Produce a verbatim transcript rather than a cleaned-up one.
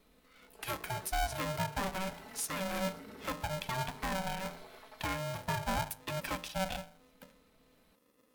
Differences in the brother, Simon, have been killed earlier during the revolt in Cochin.